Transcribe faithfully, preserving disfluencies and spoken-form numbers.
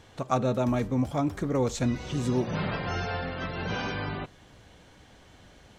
ተቀዳዳማይ ብምዃን ክብረ ወሰን ሒዙ